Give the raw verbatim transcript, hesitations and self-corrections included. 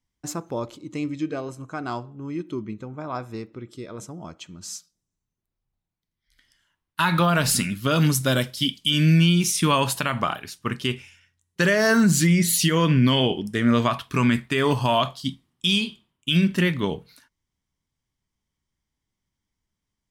essa P O C e tem vídeo delas no canal, no YouTube. Então vai lá ver, porque elas são ótimas. Agora sim, vamos dar aqui início aos trabalhos, porque transicionou. Demi Lovato prometeu o rock e entregou.